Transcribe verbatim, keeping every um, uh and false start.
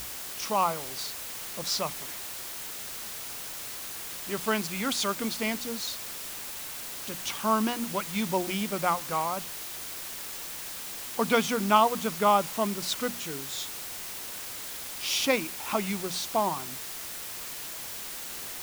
trials of suffering. Dear friends, do your circumstances determine what you believe about God? Or does your knowledge of God from the Scriptures shape how you respond